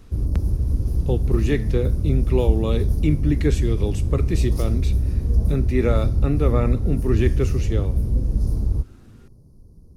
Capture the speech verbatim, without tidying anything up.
El projecte inclou la implicació dels participants en tirar endavant un projecte social.